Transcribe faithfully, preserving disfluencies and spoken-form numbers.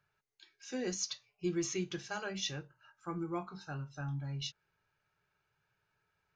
First, he received a fellowship from the Rockefeller Foundation.